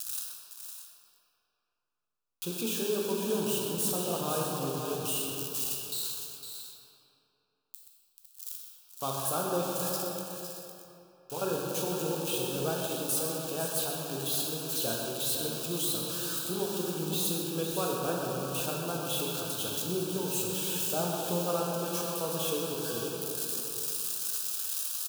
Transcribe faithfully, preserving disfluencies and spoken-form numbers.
Peki şöyle yapabiliyor musun? İnsanlara hain olabiliyor musun? Bak ben de var ya bu çok zor bir şey ve bence insan eğer kendi geliştirmek yani geliştirmek diyorsan bu noktada geliştirebilmek var ya bence mükemmel bir şey katacak. Niye biliyor musun? Ben bu konular hakkında çok fazla şeyler okuyorum.